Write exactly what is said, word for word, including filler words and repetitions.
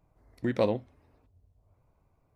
Oui, pardon.